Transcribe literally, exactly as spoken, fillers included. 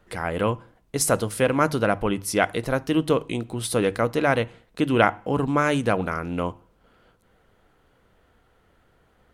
Cairo è stato fermato dalla polizia e trattenuto in custodia cautelare che dura ormai da un anno.